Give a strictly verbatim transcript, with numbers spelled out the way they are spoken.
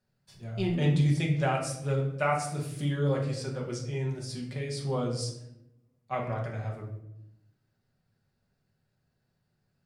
Yeah. And, and do you think that's the that's the fear, like you said, that was in the suitcase was, I'm not going to have a